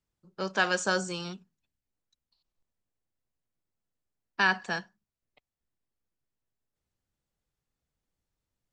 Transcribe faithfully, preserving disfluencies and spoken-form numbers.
Ou tava sozinho? Ah, tá.